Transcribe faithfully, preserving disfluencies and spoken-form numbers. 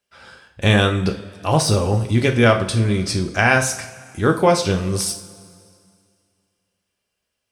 And also, you get the opportunity to ask your questions